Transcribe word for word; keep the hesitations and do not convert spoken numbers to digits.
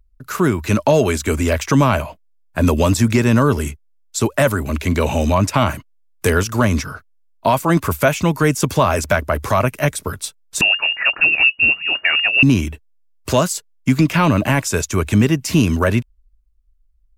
Your crew can always go the extra mile, and the ones who get in early so everyone can go home on time. There's Grainger, offering professional-grade supplies backed by product experts. So need. Plus, you can count on access to a committed team ready to